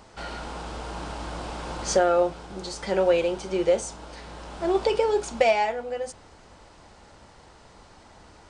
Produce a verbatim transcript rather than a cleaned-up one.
So I'm just kind of waiting to do this. I don't think it looks bad. I'm gonna